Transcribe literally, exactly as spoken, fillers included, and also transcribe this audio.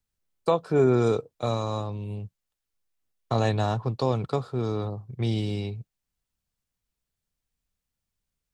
ก็คือเอ่ออะไรนะคุณต้นก็คือมี